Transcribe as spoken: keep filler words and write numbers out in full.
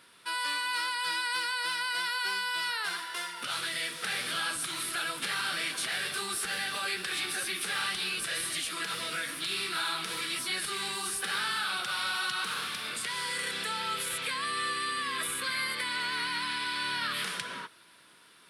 Plameny pekla zůstanou v dáli, čertů se nebojím, držím se svých přání, cestičku na povrch vnímám, můj nic mě zůstává. Čertovská slina.